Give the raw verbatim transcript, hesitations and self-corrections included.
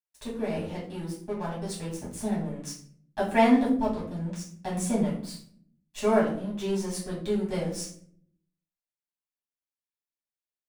Mister Gray had used for one of his recent sermons, a friend of publicans and sinners. Surely Jesus would do this.